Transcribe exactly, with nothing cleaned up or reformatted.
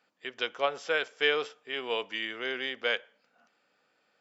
If the concept fails, it will be really bad.